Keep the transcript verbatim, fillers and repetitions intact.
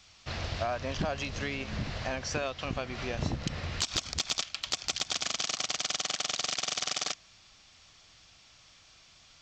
Uh, Dangerous Power G three and Excel twenty-five B P S.